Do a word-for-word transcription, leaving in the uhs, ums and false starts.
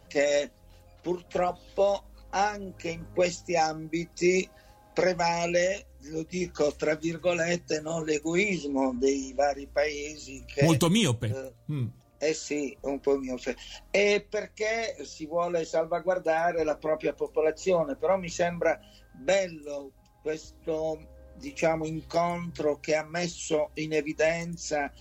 che purtroppo anche in questi ambiti prevale, lo dico tra virgolette, no, l'egoismo dei vari paesi che, molto miope eh, mm. eh sì, un po' miope, e perché si vuole salvaguardare la propria popolazione. Però mi sembra bello questo, diciamo, incontro che ha messo in evidenza